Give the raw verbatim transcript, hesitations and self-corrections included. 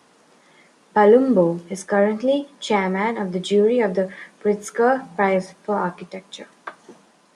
Palumbo is currently chairman of the jury of the Pritzker Prize for Architecture.